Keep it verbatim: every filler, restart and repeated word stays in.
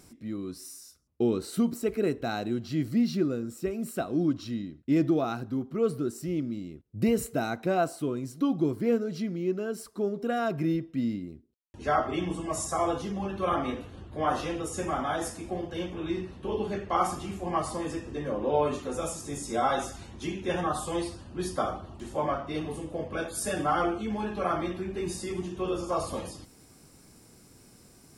O subsecretário de Vigilância em Saúde, Eduardo Prosdocimi, destaca ações do governo de Minas contra a gripe. Já abrimos uma sala de monitoramento com agendas semanais que contemplam ali todo o repasse de informações epidemiológicas, assistenciais, de internações no estado, de forma a termos um completo cenário e monitoramento intensivo de todas as ações.